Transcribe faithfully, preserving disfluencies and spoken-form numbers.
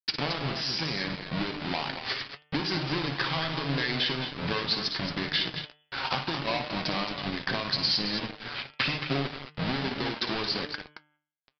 Start with sin with life. This is really condemnation versus conviction. I think oftentimes when it comes to sin, people really go towards that